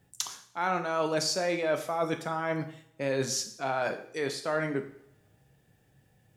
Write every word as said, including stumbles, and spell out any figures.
I don't know, let's say uh, Father Time is, uh, is starting to